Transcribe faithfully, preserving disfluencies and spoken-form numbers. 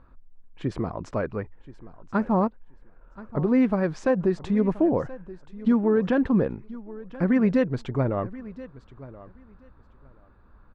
She smiled slightly. I thought... I believe I have said this to you before. You were a gentleman. I really did, Mister Glenarm.